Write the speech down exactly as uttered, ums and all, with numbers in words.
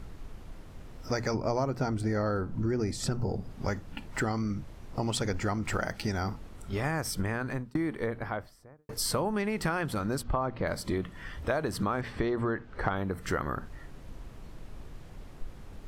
like a, a lot of times they are really simple, like drum, almost like a drum track, you know? Yes, man. And dude, it, I've said it so many times on this podcast, dude. That is my favorite kind of drummer.